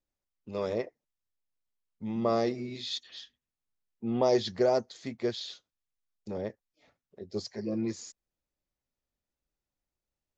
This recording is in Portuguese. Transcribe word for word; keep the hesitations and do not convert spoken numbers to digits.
não é? Mais, mais grato ficas, não é? Então, se calhar, nesse